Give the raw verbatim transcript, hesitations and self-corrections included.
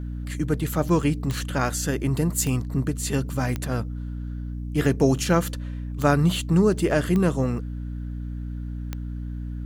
über die Favoritenstraße in den zehnten Bezirk weiter. Ihre Botschaft war nicht nur die Erinnerung